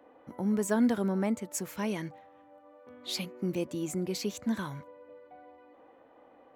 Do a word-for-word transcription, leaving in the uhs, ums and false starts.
Um besondere Momente zu feiern, schenken wir diesen Geschichten Raum.